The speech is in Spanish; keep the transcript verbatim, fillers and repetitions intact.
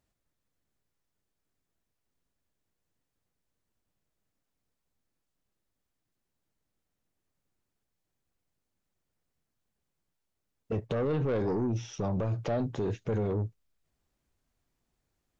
De todo el juego, uy, son bastantes, pero